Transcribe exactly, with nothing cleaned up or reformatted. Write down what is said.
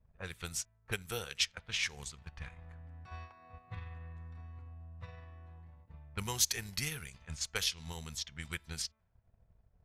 Elephants converge at the shores of the tank. The most endearing and special moments to be witnessed